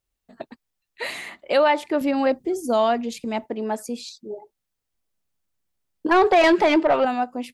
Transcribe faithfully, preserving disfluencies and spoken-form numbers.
Eu acho que eu vi um episódio, acho que minha prima assistia. Não tenho, não tenho problema com